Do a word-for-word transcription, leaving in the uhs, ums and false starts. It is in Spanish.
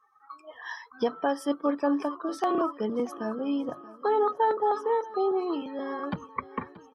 Ya pasé por tantas cosas locas en esta vida, fueron tantas despedidas.